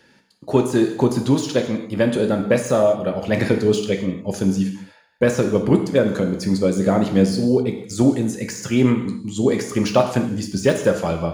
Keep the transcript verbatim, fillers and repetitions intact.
kurze, kurze Durststrecken eventuell dann besser oder auch längere Durststrecken offensiv besser überbrückt werden können, beziehungsweise gar nicht mehr so, so ins Extrem, so extrem stattfinden, wie es bis jetzt der Fall war.